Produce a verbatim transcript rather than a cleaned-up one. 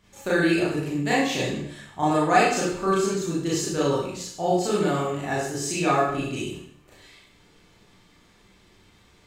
thirty of the Convention on the Rights of Persons with Disabilities, also known as the C R P D.